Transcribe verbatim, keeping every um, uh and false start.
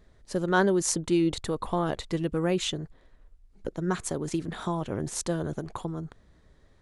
so the manner was subdued to a quiet deliberation, but the matter was even harder and sterner than common.